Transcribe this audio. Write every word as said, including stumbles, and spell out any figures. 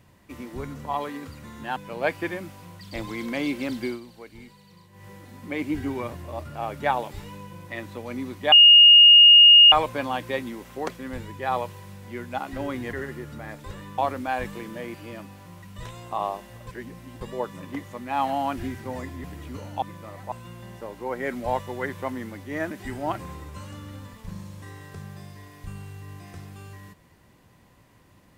He wouldn't follow you. Now elected him, and we made him do what he made him do a, a, a gallop. And so when he was galloping like that, and you were forcing him into the gallop, you're not knowing if you're his master. Automatically made him uh, subordinate. He, from now on, he's going. You, you, he's going to follow. So go ahead and walk away from him again if you want.